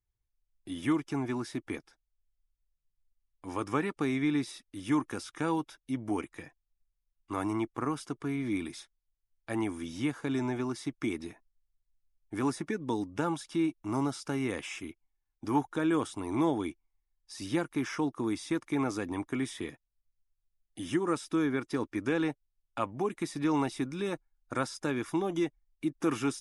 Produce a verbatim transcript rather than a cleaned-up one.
Юркин велосипед. Во дворе появились Юрка-скаут и Борька. Но они не просто появились, они въехали на велосипеде. Велосипед был дамский, но настоящий, двухколесный, новый, с яркой шелковой сеткой на заднем колесе. Юра стоя вертел педали, а Борька сидел на седле, расставив ноги и торжествующе